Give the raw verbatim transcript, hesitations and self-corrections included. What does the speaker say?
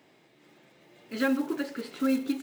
Et j'aime beaucoup parce que Stray Kids